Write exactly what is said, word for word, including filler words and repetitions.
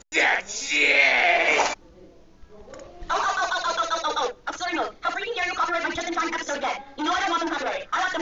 That's it! Oh, oh, oh, oh, oh, oh, oh, oh, oh, sorry, Mo. How freaking dare you copyright my Just in Time episode again? You know I don't want them copyrighted. I want them